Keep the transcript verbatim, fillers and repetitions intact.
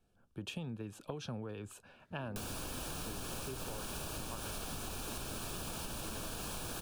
between these ocean waves and the seafloor.